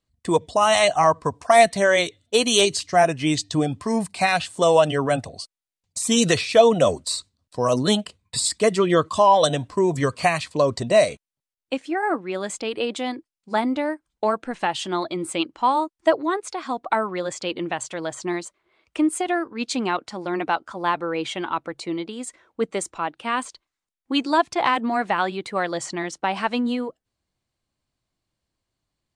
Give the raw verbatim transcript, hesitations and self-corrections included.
to apply our proprietary eighty-eight strategies to improve cash flow on your rentals. See the show notes for a link to schedule your call and improve your cash flow today. If you're a real estate agent, lender, or professional in Saint Paul that wants to help our real estate investor listeners, consider reaching out to learn about collaboration opportunities with this podcast. We'd love to add more value to our listeners by having you